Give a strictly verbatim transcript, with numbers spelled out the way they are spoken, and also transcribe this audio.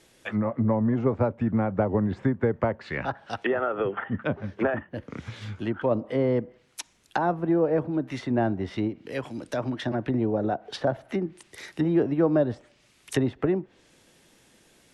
Νο, νομίζω θα την ανταγωνιστείτε επάξια. Για να δούμε. Ναι. Λοιπόν, ε, αύριο έχουμε τη συνάντηση. Έχουμε, τα έχουμε ξαναπεί λίγο, αλλά σε αυτήν δύο, δύο μέρες, τρεις πριν,